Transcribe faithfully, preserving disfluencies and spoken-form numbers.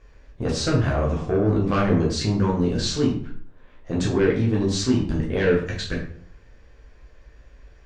Yet somehow the whole environment seemed only asleep, and to wear even in sleep an air of expectation.